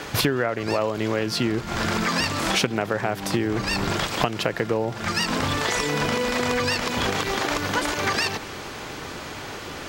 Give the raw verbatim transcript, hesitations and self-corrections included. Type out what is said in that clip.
if you're routing well anyways, you should never have to uncheck a goal.